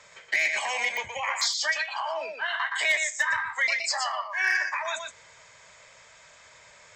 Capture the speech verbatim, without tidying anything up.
Big homie, before I straight home, I can't stop for your time. I was